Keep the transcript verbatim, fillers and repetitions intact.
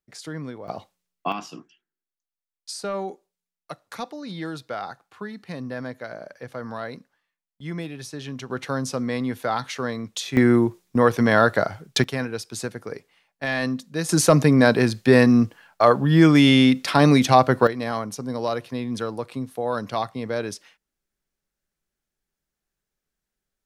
extremely well. Awesome. So a couple of years back, pre-pandemic, uh, if I'm right, you made a decision to return some manufacturing to North America, to Canada specifically. And this is something that has been a really timely topic right now, and something a lot of Canadians are looking for and talking about is